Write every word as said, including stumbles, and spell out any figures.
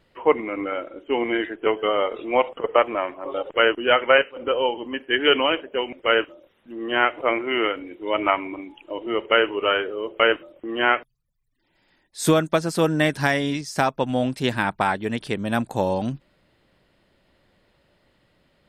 คนนั่นแหละช่วงนี้เขาเจ้าก็งดก็ตัดน้ำหั่นล่ะไปอยากได้เพิ่นจะโอ้ก็มีแต่เรือน้อยเขาเจ้าไปยากทางเรือนี่ว่าน้ำมันเอาเรือไปบ่ได้เออไปยากส่วนประชาชนในไทยชาวประมงที่หาปลาอยู่ในเขตแม่น้ำโขง